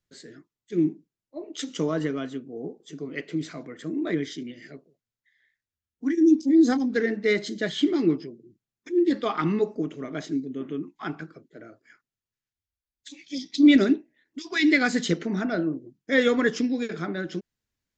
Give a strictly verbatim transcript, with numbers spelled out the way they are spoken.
했어요. 지금 엄청 좋아져 가지고 지금 애투기 사업을 정말 열심히 하고, 우리는 그런 사람들한테 진짜 희망을 주고, 그런데 또 안 먹고 돌아가시는 분들도 안타깝더라고요. 애투미는 누구인데 가서 제품 하나 주고, 요번에 중국에 가면 중